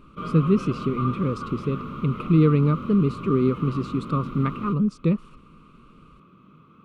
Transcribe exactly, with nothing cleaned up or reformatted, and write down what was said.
So this is your interest, he said, in clearing up the mystery of Missus Eustace Macallan's death?